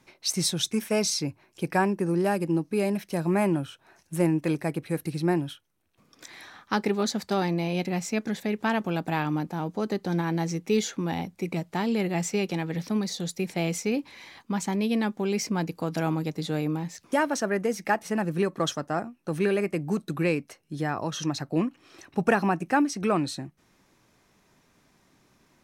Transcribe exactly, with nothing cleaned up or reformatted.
στη σωστή θέση και κάνει τη δουλειά για την οποία είναι φτιαγμένος, δεν είναι τελικά και πιο ευτυχισμένος? Ακριβώς αυτό είναι. Η εργασία προσφέρει πάρα πολλά πράγματα. Οπότε το να αναζητήσουμε την κατάλληλη εργασία και να βρεθούμε στη σωστή θέση μας ανοίγει ένα πολύ σημαντικό δρόμο για τη ζωή μας. Διάβασα, Βρεντέζη, κάτι σε ένα βιβλίο πρόσφατα. Το βιβλίο λέγεται Good to Great για όσους μας ακούν, που πραγματικά με συγκλώνησε.